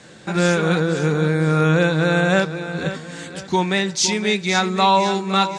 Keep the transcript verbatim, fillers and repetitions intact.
تكمل چی میگی اللهم